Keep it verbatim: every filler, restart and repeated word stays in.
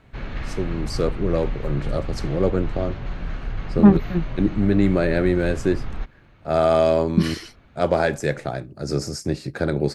zum Surfurlaub und einfach zum Urlaub hinfahren. So ein Okay. bisschen Mini-Miami-mäßig. Ähm, aber halt sehr klein. Also es ist nicht keine große